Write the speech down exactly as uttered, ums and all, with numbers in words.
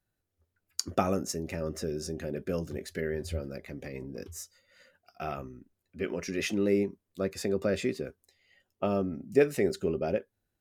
balance encounters and kind of build an experience around that campaign that's um, a bit more traditionally like a single player shooter. Um, the other thing that's cool about it